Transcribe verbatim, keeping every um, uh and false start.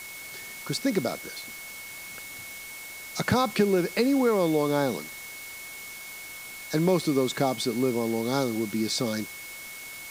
Because think about this. A cop can live anywhere on Long Island, and most of those cops that live on Long Island would be assigned